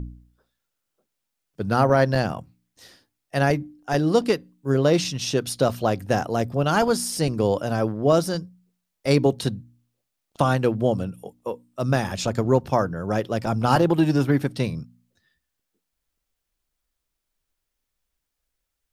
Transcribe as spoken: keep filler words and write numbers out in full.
but not right now. And I, I look at relationship stuff like that. Like when I was single and I wasn't able to find a woman, a match, like a real partner, right? Like I'm not able to do the three fifteen.